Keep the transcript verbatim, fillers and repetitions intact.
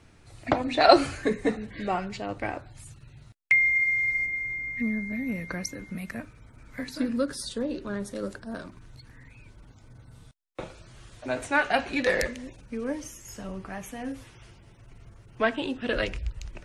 Bombshell. Bombshell props. You have very aggressive makeup person. You look straight when I say look up. That's not up either. You were so aggressive. Why can't you put it like